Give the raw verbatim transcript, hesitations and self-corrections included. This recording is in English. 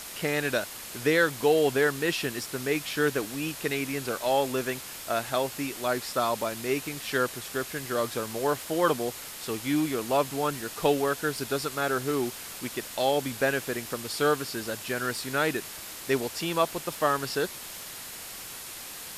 Canada. Their goal, their mission is to make sure that we Canadians are all living a healthy lifestyle by making sure prescription drugs are more affordable so you, your loved one, your co-workers, it doesn't matter who, we can all be benefiting from the services at Generous United. They will team up with the pharmacist